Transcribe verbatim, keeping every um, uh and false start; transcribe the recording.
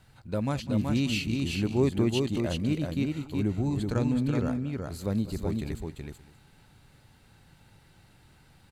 Домашние, Домашние вещи из любой, из любой точки, точки Америки, Америки в любую, в любую страну, страну мира. мира. Звоните, Звоните по телефону.